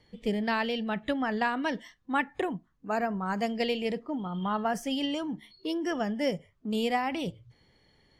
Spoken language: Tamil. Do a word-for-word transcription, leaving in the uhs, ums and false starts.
திருநாளில் மட்டும் அல்லாமல் மற்றும் வர மாதங்களில் இருக்கும் அமாவாசையிலும் இங்கு வந்து நீராடி